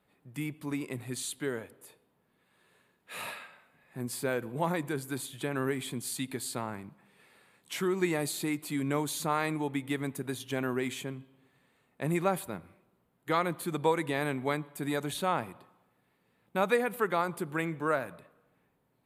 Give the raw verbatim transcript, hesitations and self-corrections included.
deeply in his spirit and said, "Why does this generation seek a sign? Truly I say to you, no sign will be given to this generation." And he left them, got into the boat again, and went to the other side. Now they had forgotten to bring bread.